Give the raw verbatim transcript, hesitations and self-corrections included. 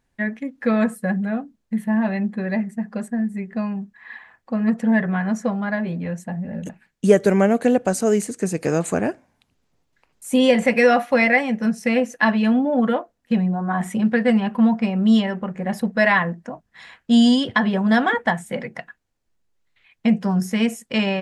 Pero qué cosas, ¿no? Esas aventuras, esas cosas así con, con nuestros hermanos son maravillosas, de verdad. ¿Y a tu hermano qué le pasó? ¿Dices que se quedó afuera? Sí, él se quedó afuera y entonces había un muro que mi mamá siempre tenía como que miedo porque era súper alto y había una mata cerca. Entonces, eh,